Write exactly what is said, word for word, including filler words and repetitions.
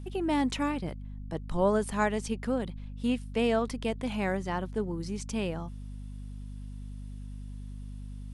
Piggy Man tried it, but pull as hard as he could, he failed to get the hairs out of the Woozy's tail.